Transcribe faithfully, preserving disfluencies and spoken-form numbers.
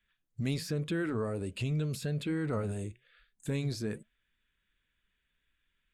me-centered, or are they kingdom-centered? Are they things that